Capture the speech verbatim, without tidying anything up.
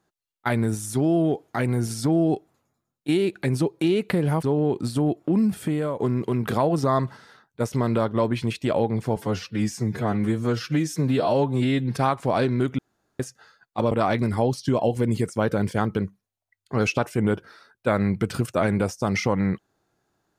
eine so, eine so, e- ein so ekelhaft, so, so unfair und, und grausam, dass man da, glaube ich, nicht die Augen vor verschließen kann. Wir verschließen die Augen jeden Tag vor allem Möglichen, aber bei der eigenen Haustür, auch wenn ich jetzt weiter entfernt bin, äh, stattfindet, dann betrifft einen das dann schon